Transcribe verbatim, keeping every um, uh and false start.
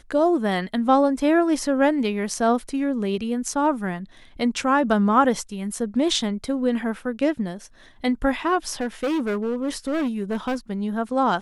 Go then, and voluntarily surrender yourself to your lady and sovereign, and try by modesty and submission to win her forgiveness, and perhaps her favor will restore you the husband you have lost.